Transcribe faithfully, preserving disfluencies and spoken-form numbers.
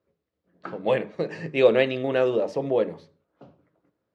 Son buenos. Digo, no hay ninguna duda, son buenos.